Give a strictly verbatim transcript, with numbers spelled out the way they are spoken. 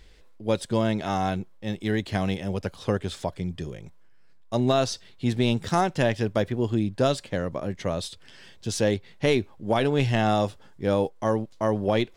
what's going on in Erie County and what the clerk is fucking doing. Unless he's being contacted by people who he does care about or trust to say, hey, why don't we have, you know, our our white